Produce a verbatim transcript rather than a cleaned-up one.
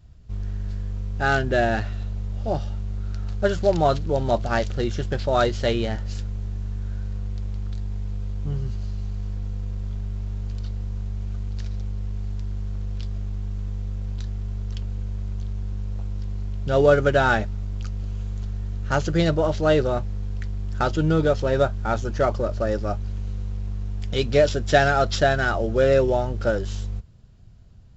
And uh, oh, I just one more one more bite, please, just before I say yes. Mm. No word of a die. Has the peanut butter flavour, has the nougat flavour, has the chocolate flavour. It gets a ten out of ten out of Willy Wonka's.